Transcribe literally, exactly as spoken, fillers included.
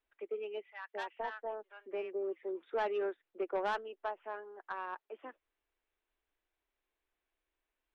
que teñen esa casa, casa donde, donde os usuarios de Kogami pasan a esa